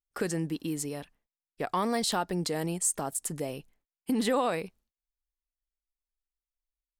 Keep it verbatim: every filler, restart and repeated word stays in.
couldn't be easier. Your online shopping journey starts today. Enjoy!